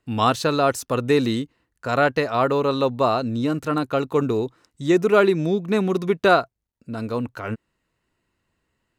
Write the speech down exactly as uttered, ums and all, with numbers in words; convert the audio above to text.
Martial arts ಸ್ಪರ್ಧೆಲಿ karate ಆಡೋರಲ್ಲೊಬ್ಬ ನಿಯಂತ್ರಣ ಕಳ್ಕೊಂಡು ಎದುರಾಳಿ ಮೂಗ್ನೇ ಮುರ್ದ್ಬಿಟ್ಟ, ನಂಗವ್ನ್ ಕಂಡ್ರೇ ಭಯ.